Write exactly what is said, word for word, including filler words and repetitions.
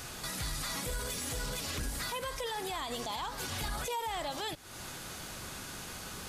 할바클론이 아닌가요? 티아라 여러분,